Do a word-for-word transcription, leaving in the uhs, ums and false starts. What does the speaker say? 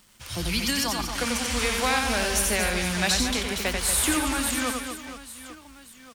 Produit deux ans. Comme vous pouvez voir, c'est une machine qui a été faite sur mesure